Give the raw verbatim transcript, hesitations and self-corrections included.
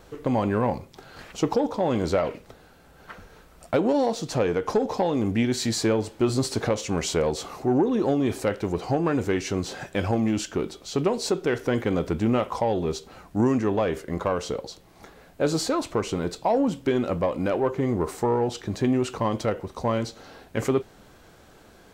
them on your own. So cold calling is out. I will also tell you that cold calling and B two C sales, business to customer sales, were really only effective with home renovations and home use goods. So don't sit there thinking that the do not call list ruined your life in car sales. As a salesperson, it's always been about networking, referrals, continuous contact with clients, and for the